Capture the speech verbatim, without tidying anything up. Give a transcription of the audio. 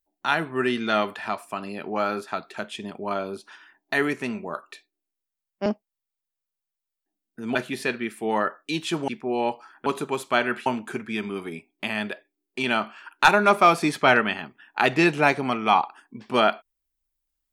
I really loved how funny it was, how touching it was. Everything worked. Mm. Like you said before, each of the people, multiple Spider-Man could be a movie. And, you know, I don't know if I would see Spider-Man. I did like him a lot, but